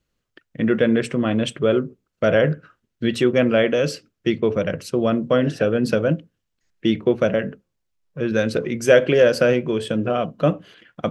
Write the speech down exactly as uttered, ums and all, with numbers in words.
into ten raised to minus twelve farad, which you can write as picofarad. So one point seven seven picofarad is the answer. Exactly ऐसा ही question था आपका.